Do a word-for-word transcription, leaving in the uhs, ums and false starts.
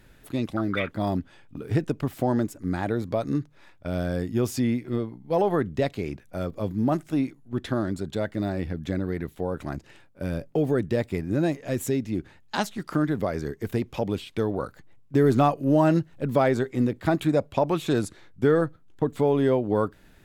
wolfgang klein dot com. Hit the Performance Matters button. Uh, you'll see uh, well over a decade of, of monthly returns that Jack and I have generated for our clients. Uh, over a decade. And then I, I say to you, ask your current advisor if they publish their work. There is not one advisor in the country that publishes their portfolio work.